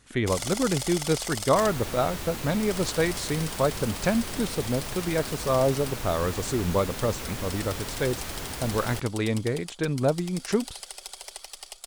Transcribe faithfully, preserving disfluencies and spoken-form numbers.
feel at liberty to disregard the fact that many of the states seem quite content to submit to the exercise of the powers assumed by the President of the United States and were actively engaged in levying troops.